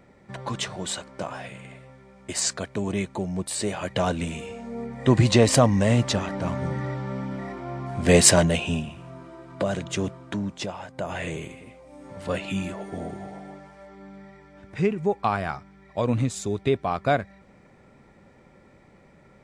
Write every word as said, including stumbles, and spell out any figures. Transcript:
कुछ हो सकता है इस कटोरे को मुझसे हटा ले तो भी जैसा मैं चाहता हूं वैसा नहीं, पर जो तू चाहता है वही हो। फिर वो आया और उन्हें सोते पाकर